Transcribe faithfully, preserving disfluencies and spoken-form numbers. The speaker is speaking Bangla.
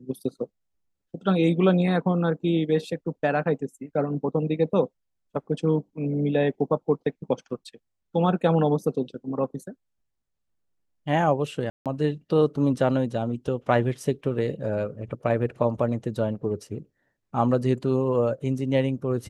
বুঝতেছো? সুতরাং এইগুলো নিয়ে এখন আর কি বেশ একটু প্যারা খাইতেছি, কারণ প্রথম দিকে তো সবকিছু মিলাই কোপ আপ করতে একটু কষ্ট হচ্ছে। তোমার কেমন অবস্থা চলছে তোমার অফিসে? হ্যাঁ, অবশ্যই। আমাদের তো তুমি জানোই যে আমি তো প্রাইভেট সেক্টরে একটা প্রাইভেট কোম্পানিতে জয়েন করেছি। আমরা যেহেতু ইঞ্জিনিয়ারিং পড়েছি,